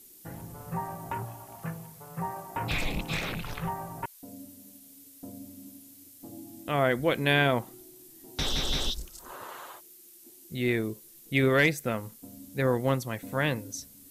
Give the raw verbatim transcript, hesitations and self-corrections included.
Alright, what now? You. You erased them. They were once my friends.